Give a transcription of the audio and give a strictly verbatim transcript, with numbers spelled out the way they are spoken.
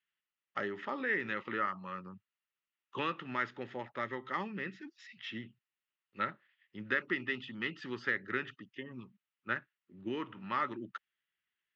Aí eu falei, né? Eu falei, ah, mano, quanto mais confortável o carro, menos você vai sentir, né? Independentemente se você é grande, pequeno, né? Gordo, magro,